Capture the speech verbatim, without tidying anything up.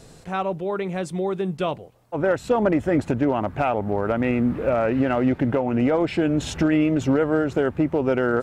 Paddleboarding has more than doubled. Well, there are so many things to do on a paddleboard. I mean, uh, you know, you can go in the ocean, streams, rivers. There are people that are